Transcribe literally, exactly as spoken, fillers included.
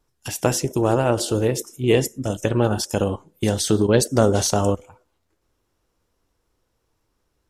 Està situada al sud-est i est del terme d'Escaró i al sud-oest del de Saorra.